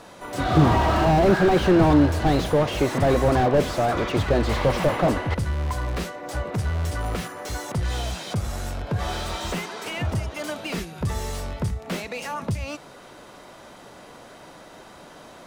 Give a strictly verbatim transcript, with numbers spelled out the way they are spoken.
Uh, information on playing squash is available on our website, which is guernsey squash dot com.